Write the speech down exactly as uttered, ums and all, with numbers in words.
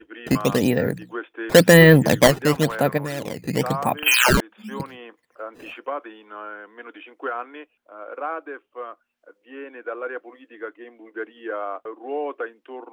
People that either clip in, like life they get stuck in it, or people can pop. Anticipate in uh, meno di cinque anni, uh, Radev viene dall'area politica che in Bulgaria ruota intorno